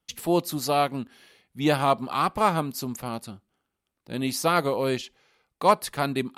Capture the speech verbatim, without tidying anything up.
vorzusagen, wir haben Abraham zum Vater. Denn ich sage euch, Gott kann dem